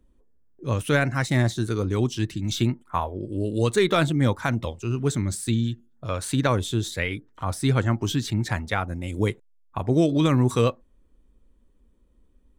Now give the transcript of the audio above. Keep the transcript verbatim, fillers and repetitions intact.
呃，虽然它现在是这个留职停薪，好，我我这一段是没有看懂，就是为什么 C 呃 C 到底是谁？好 ，C 好像不是请产假的那一位。好，不过无论如何，